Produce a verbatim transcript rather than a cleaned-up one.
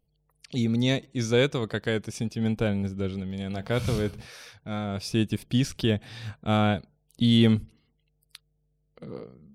И мне из-за этого какая-то сентиментальность даже на меня накатывает, все эти вписки. И